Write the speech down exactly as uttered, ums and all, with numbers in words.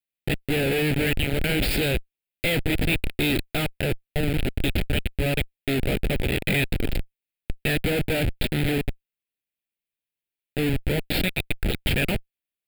get over anywhere, so everything is out of all the different running through a couple of answers. Now go back to your boxing English channel.